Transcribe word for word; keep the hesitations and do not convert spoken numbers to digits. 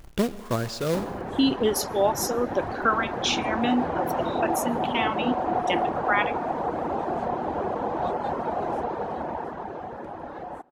Why so? He is also the current chairman of the Hudson County Democratic